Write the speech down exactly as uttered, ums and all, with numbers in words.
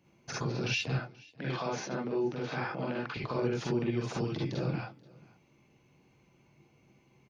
گذاشتم. میخواستم به او بفهمانم که کار فوری و فوتی دارم.